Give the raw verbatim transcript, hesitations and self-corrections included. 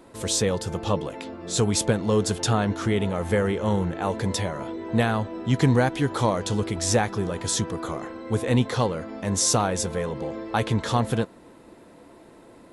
for sale to the public. So we spent loads of time creating our very own Alcantara. Now, you can wrap your car to look exactly like a supercar, with any color and size available. I can confidently